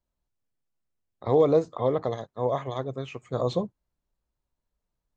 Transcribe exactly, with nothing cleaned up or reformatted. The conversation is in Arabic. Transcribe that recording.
هو لازم هقول لك على حاجة، هو أحلى حاجة تشرب فيها قصب